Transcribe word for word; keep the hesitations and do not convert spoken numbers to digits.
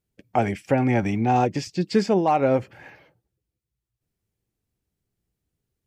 Are they friendly? Are they not? Just, just, just a lot of